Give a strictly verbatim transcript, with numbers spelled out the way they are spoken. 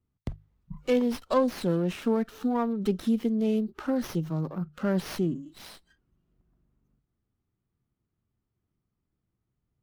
It is also a short form of the given name Percival or Perseus.